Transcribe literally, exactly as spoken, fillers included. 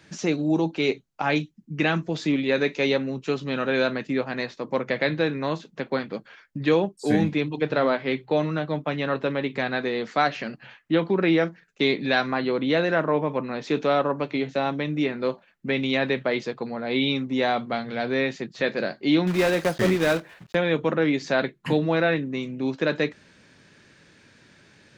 seguro que hay gran posibilidad de que haya muchos menores de edad metidos en esto, porque acá entre nos, te cuento, yo hubo un Sí, tiempo que trabajé con una compañía norteamericana de fashion y ocurría que la mayoría de la ropa, por no decir toda la ropa que ellos estaban vendiendo, venía de países como la India, Bangladesh, etcétera. Y un día de sí. casualidad se me dio por revisar cómo era la industria